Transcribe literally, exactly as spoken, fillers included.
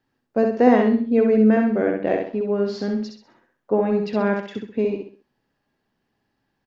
But then he remembered that he wasn't going to have to pay.